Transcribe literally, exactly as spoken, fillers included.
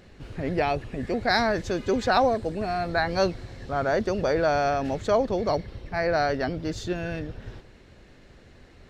Hiện giờ thì chú Khá, chú Sáu cũng đang ngưng là để chuẩn bị là một số thủ tục hay là dặn chị